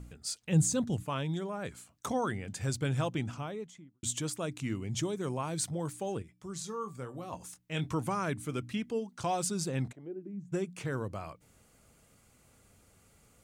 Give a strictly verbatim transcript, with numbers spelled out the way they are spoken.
and simplifying your life. Corient has been helping high achievers just like you enjoy their lives more fully, preserve their wealth, and provide for the people, causes, and communities they care about.